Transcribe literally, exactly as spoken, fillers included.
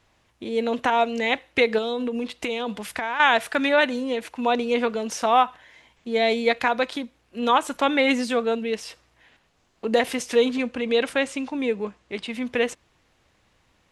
E não tá, né, pegando muito tempo. Fica, ah, fica meia horinha, fica uma horinha jogando só. E aí acaba que, nossa, eu tô há meses jogando isso. O Death Stranding, o primeiro foi assim comigo. Eu tive impressão.